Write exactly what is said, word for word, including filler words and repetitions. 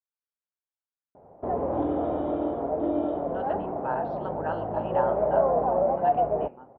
No tenim pas la moral gaire alta en aquest tema.